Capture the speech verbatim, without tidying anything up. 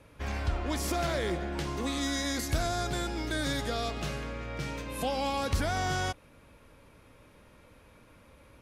We say we stand in the gap for